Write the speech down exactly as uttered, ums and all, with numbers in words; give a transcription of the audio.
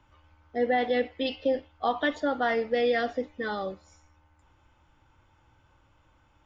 A radio beacon, all controlled by radio signals.